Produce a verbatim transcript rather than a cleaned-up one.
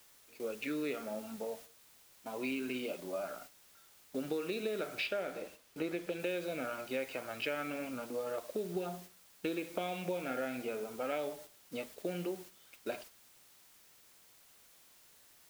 ikiwa juu ya maumbo mawili ya duara. Umbo lile la mshale lilipendeza na rangi yake ya manjano, na duara kubwa lilipambwa na rangi ya zambarau nyekundu, lakini